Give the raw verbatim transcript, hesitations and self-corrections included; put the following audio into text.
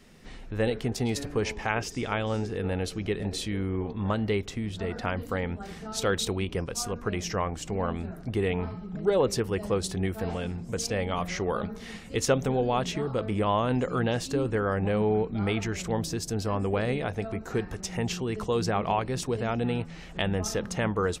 Then it continues to push past the islands, and then as we get into Monday, Tuesday time frame, starts to weaken, but still a pretty strong storm, getting relatively close to Newfoundland, but staying offshore. It's something we'll watch here, but beyond Ernesto, there are no major storm systems on the way. I think we could potentially close out August without any, and then September as